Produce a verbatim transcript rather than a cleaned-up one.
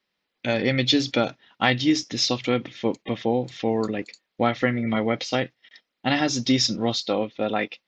uh, images, but I'd used this software before, before for like wireframing my website, and it has a decent roster of uh, like